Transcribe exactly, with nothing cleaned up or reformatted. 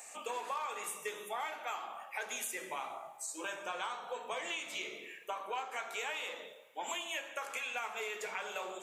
तौबा और इस्तिग़फ़ार का हदीस पाक सूरह तलाक को पढ़ लीजिए। तक़वा का क्या है? वमन यत्तक़िल्लाह यजअल लहू